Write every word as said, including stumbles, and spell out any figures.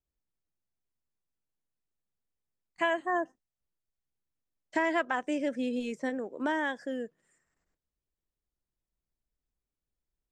ถ้าถ้าใช่ถ้าปาร์ตี้คือพีพีสนุกมากคือ